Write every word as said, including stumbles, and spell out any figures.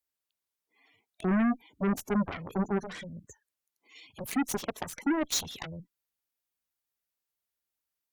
Annie nimmt den Ball in ihre Hand. Er fühlt sich etwas knatschig an.